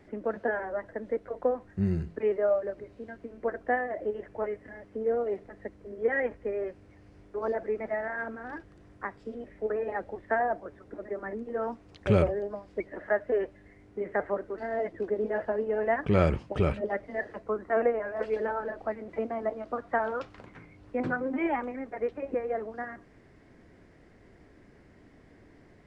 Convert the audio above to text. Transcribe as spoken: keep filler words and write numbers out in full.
importa bastante poco, mm. pero lo que sí nos importa es cuáles han sido estas actividades que tuvo la primera dama. Así fue acusada por su propio marido. Claro. Recordemos esa frase desafortunada de su querida Fabiola, claro, claro. la que es responsable de haber violado la cuarentena el año pasado, y en donde a mí me parece que hay algunas